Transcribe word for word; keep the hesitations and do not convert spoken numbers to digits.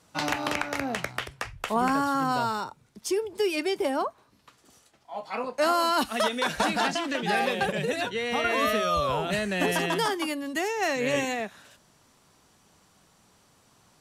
아, 와, 지금도 예매돼요? 어, 바로, 바로 아, 예매 지금 가시면 됩니다. 네, 네. 예. 바로 해주세요. 네네. 어, 장난 아니겠는데? 네. 예.